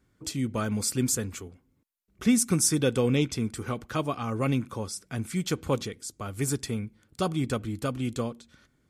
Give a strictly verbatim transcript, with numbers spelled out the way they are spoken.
to you by Muslim Central. Please consider donating to help cover our running costs and future projects by visiting w w w dot